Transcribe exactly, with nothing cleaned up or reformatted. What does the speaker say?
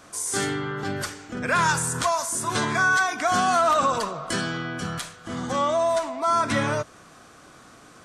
Raz posłuchaj go, on ma wiele.